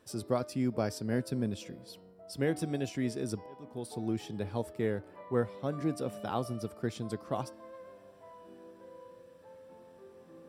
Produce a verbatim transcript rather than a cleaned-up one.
This is brought to you by Samaritan Ministries. Samaritan Ministries is a biblical solution to healthcare where hundreds of thousands of Christians across